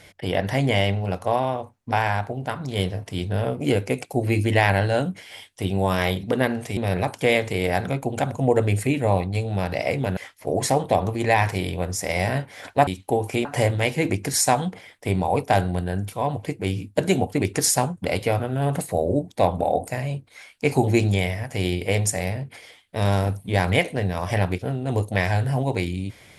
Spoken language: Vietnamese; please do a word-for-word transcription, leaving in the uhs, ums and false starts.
Thì anh thấy nhà em là có ba bốn tấm như vậy là thì nó bây giờ cái khu viên villa đã lớn. Thì ngoài bên anh thì mà lắp cho em thì anh có cung cấp một cái modem miễn phí rồi, nhưng mà để mà phủ sóng toàn cái villa thì mình sẽ lắp thì cô khi thêm mấy cái thiết bị kích sóng. Thì mỗi tầng mình nên có một thiết bị, ít nhất một thiết bị kích sóng để cho nó nó, nó phủ toàn bộ cái cái khuôn viên nhà á. Thì em sẽ ờ, vào net này nọ hay làm việc nó, nó mượt mà hơn, nó không có bị